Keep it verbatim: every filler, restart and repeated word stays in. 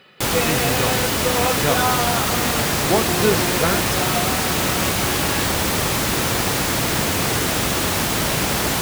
What does that